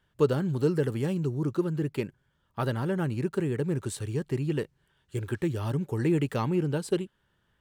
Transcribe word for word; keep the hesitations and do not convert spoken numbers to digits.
இப்ப தான் முதல் தடவையா இந்த ஊருக்கு வந்திருக்கேன், அதனால நான் இருக்குற இடம் எனக்கு சரியா தெரியல. என்கிட்ட யாரும் கொள்ளையடிக்காம இருந்தா சரி.